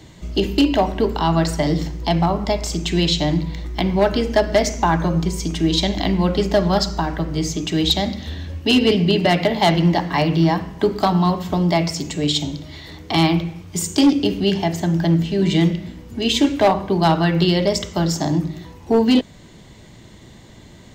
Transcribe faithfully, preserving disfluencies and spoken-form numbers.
If we talk to ourselves about that situation and what is the best part of this situation and what is the worst part of this situation, we will be better having the idea to come out from that situation. And still, if we have some confusion, we should talk to our dearest person who will